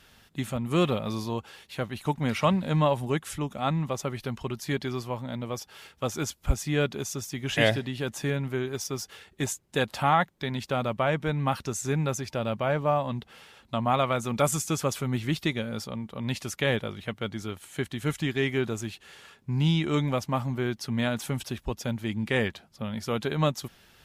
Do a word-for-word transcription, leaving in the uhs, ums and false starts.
liefern würde. Also so, ich habe, ich gucke mir schon immer auf dem Rückflug an, was habe ich denn produziert dieses Wochenende, was, was ist passiert, ist es die Geschichte, ja. die ich erzählen will, ist es, ist der Tag, den ich da dabei bin, macht es Sinn, dass ich da dabei war und normalerweise, und das ist das, was für mich wichtiger ist und, und nicht das Geld. Also ich habe ja diese fifty fifty Regel, dass ich nie irgendwas machen will zu mehr als fünfzig Prozent wegen Geld, sondern ich sollte immer zu